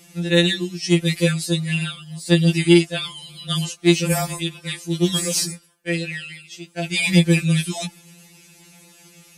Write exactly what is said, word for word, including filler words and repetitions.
Delle luci perché è un segnale, un segno di vita, un auspicio del futuro per i cittadini, per noi tutti.